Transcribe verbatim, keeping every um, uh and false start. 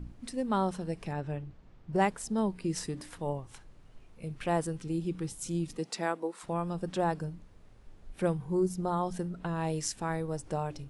Into the mouth of the cavern black smoke issued forth, and presently he perceived the terrible form of a dragon, from whose mouth and eyes fire was darting.